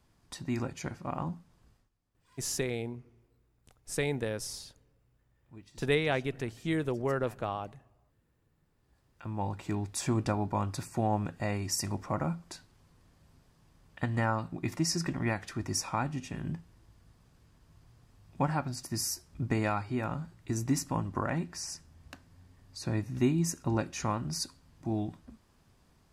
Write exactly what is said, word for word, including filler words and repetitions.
to the electrophile. He's saying, saying this, today I get to hear the word of God. A molecule to a double bond to form a single product. And now, if this is going to react with this hydrogen, what happens to this Br here is this bond breaks, so these electrons will